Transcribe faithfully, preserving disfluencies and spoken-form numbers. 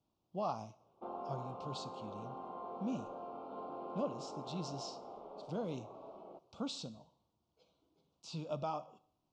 Why are you persecuting me? Notice that Jesus is very personal to about